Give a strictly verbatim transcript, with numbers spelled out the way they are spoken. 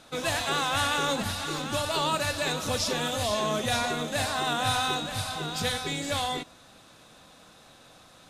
دوباره دل خوش آینده‌ام که بیام